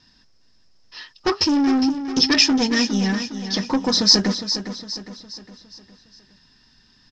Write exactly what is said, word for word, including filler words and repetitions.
Okay, Mom, ich bin schon länger hier. Ich habe Kokosnüsse gefunden.